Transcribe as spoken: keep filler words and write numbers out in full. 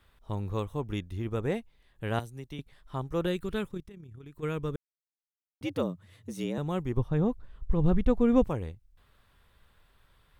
সংঘৰ্ষ বৃদ্ধিৰ বাবে ৰাজনীতিক সাম্প্ৰদায়িকতাৰ সৈতে মিহলি কৰাৰ বাবে চিন্তিত যিয়ে আমাৰ ব্যৱসায়ক প্ৰভাৱিত কৰিব পাৰে।